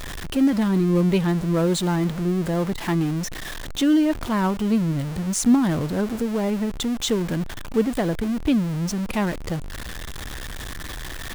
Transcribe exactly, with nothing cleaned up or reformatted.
In the dining room, behind the rose-lined blue velvet hangings, Julia Cloud lingered and smiled over the way her two children were developing opinions and character.